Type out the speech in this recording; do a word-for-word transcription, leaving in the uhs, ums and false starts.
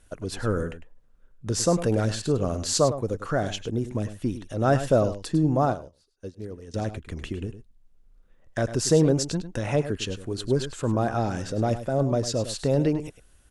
was heard. The something I stood on sunk with a crash beneath my feet, and I fell two miles, as nearly as I could compute it. At the same instant, the handkerchief was whisked from my eyes, and I found myself standing